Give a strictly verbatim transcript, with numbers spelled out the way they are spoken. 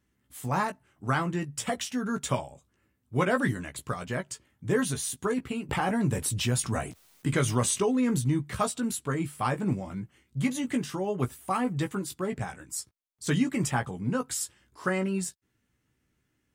Flat, rounded, textured, or tall. Whatever your next project, there's a spray paint pattern that's just right. Because Rust-Oleum's new Custom Spray five in one gives you control with five different spray patterns. So you can tackle nooks, crannies,